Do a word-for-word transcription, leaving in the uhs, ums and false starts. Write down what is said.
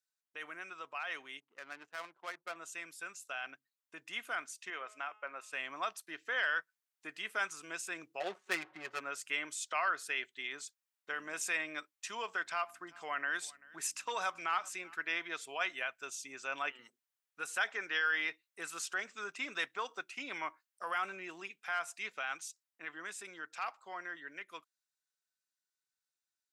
They went into the bye week, and then just haven't quite been the same since then. The defense, too, has not been the same. And let's be fair, the defense is missing both safeties in this game, star safeties. They're missing two of their top three corners. We still have not seen Tre'Davious White yet this season. Like, the secondary is the strength of the team. They built the team around an elite pass defense. And if you're missing your top corner, your nickel